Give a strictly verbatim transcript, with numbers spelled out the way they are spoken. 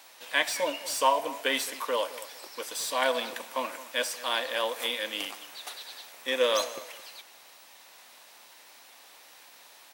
Excellent solvent-based acrylic with a silane component, S I L A N E. It uh,